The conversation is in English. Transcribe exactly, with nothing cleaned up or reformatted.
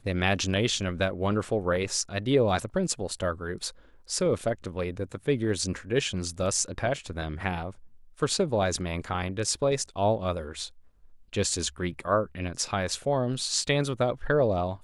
The imagination of that wonderful race idealized the principal star groups so effectively that the figures and traditions thus attached to them have, for civilized mankind, displaced all others. Just as Greek art in its highest forms stands without parallel